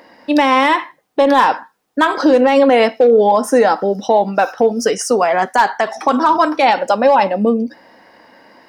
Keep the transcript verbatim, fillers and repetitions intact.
พี่แม้เป็นแบบนั่งพื้นแม่งเลยปูเสื่อปูพรมแบบพรมสวยๆแล้วจัดแต่คนเฒ่าคนแก่มันจะไม่ไหวนะมึง